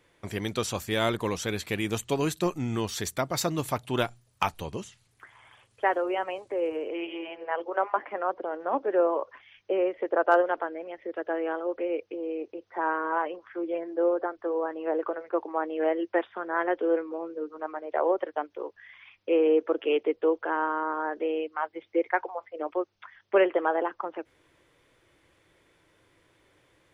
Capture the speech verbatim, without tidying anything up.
Distanciamiento social con los seres queridos, ¿todo esto nos está pasando factura a todos? Claro, obviamente, eh, en algunos más que en otros, ¿no? Pero eh, se trata de una pandemia, se trata de algo que eh, está influyendo tanto a nivel económico como a nivel personal a todo el mundo de una manera u otra, tanto eh, porque te toca de más de cerca como si no por, por el tema de las consecuencias.